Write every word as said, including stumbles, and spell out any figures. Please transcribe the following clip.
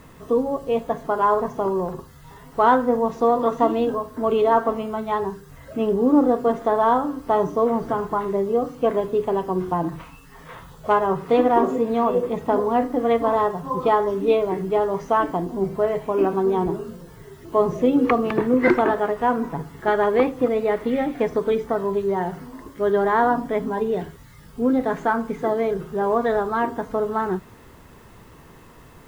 Tuvo estas palabras habló: ¿cuál de vosotros, amigos, morirá por mí mañana? Ninguno respuesta dado, tan solo un San Juan de Dios que repica la campana. Para usted, gran señor, esta muerte preparada, ya lo llevan, ya lo sacan un jueves por la mañana. Con cinco mil nudos a la garganta, cada vez que de ella tiran Jesucristo arrodillado. Lo lloraban tres Marías, una era Santa Isabel, la otra era Marta, su hermana.